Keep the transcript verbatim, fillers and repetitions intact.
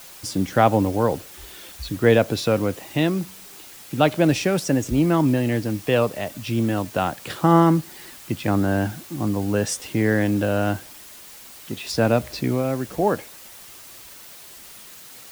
and travel in the world. It's a great episode with him. If you'd like to be on the show, send us an email, millionaires unveiled at gmail dot com. Get you on the on the list here and uh, get you set up to uh, record.